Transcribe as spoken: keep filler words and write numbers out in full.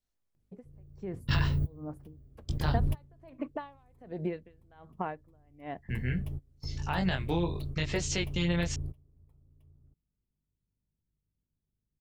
sekiz nasıl? Tamam. Farklı teknikler var tabii birbirinden farklı hani. Hı hı. Aynen bu nefes tekniğini mesela